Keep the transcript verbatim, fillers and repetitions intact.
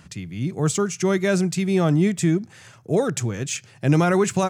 T V or search Joygasm T V on YouTube or Twitch. And no matter which platform